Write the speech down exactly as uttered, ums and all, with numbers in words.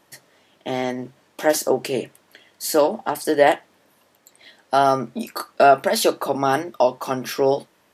and press OK. So after that, um, you, uh, press your command or control